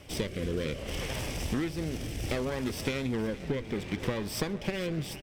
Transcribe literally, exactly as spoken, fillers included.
second away. The reason I wanted to stand here real quick is because sometimes